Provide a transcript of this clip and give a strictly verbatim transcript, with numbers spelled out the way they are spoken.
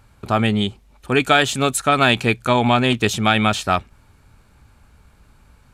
ために取り返しのつかない結果を招いてしまいました。